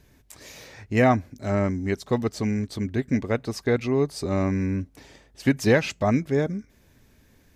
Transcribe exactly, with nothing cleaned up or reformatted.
Ja, ähm, jetzt kommen wir zum, zum dicken Brett des Schedules. Ähm, es wird sehr spannend werden.